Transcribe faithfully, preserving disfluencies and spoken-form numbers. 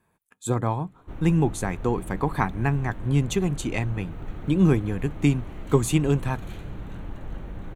Do đó, linh mục giải tội phải có khả năng ngạc nhiên trước anh chị em mình, những người nhờ đức tin, cầu xin ơn thật.